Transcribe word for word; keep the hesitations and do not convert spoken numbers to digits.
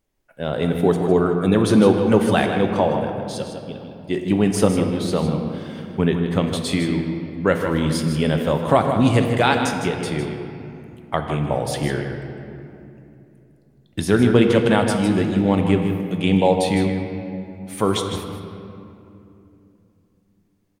uh, in the fourth quarter, and there was a no no flag, no call on that. So you know, you, you win some, you lose some when it comes to referees in the N F L. Croc, we have got to get to our game balls here. Is there anybody jumping out to you that you want to give a game ball to first?